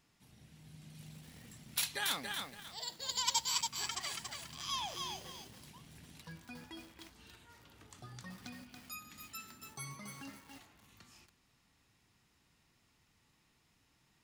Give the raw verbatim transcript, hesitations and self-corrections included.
Down. Down.